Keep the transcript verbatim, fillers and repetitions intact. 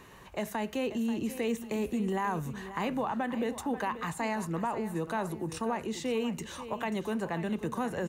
Efake iface in love. Hayibo abantu bethuka asayazi noba uVuyokazi uthrowa ishade okanye kwenzeka ntoni because